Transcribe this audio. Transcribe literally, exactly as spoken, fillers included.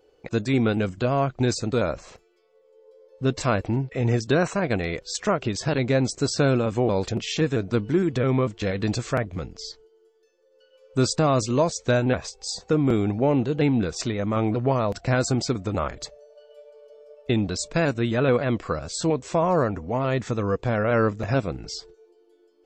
the demon of darkness and earth. The Titan, in his death agony, struck his head against the solar vault and shivered the blue dome of jade into fragments. The stars lost their nests, the moon wandered aimlessly among the wild chasms of the night. In despair the Yellow Emperor sought far and wide for the repairer of the heavens.